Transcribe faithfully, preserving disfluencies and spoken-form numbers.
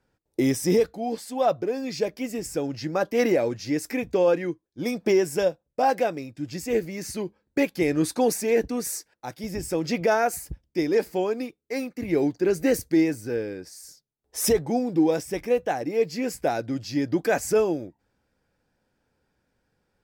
Esse recurso abrange a aquisição de material de escritório, limpeza, pagamento de serviço, pequenos consertos, aquisição de gás, telefone, entre outras despesas. Segundo a Secretaria de Estado de Educação,